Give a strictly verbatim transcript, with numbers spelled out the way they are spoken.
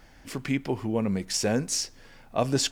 for people who want to make sense of the